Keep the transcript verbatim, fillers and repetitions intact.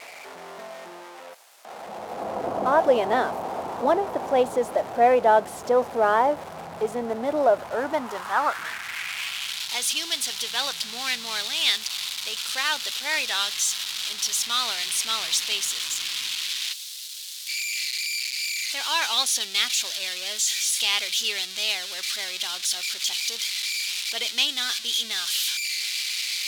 Oddly enough, one of the places that prairie dogs still thrive is in the middle of urban development. As humans have developed more and more land, they crowd the prairie dogs into smaller and smaller spaces. There are also natural areas scattered here and there where prairie dogs are protected, but it may not be enough.